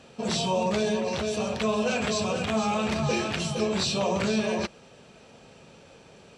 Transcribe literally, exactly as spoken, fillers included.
اشاره سردار شهرمند دوست اشاره